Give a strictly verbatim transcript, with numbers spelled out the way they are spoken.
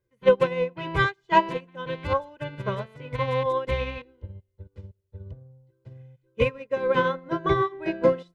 the way we brush our teeth on a cold and frosty morning. Here we go round the mall, we push